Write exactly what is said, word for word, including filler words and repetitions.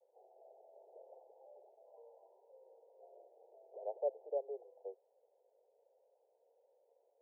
Dann lass mal ein bisschen daneben gekriegt.